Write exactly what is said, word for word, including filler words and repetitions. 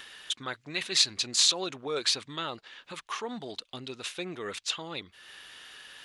magnificent and solid works of man have crumbled under the finger of time.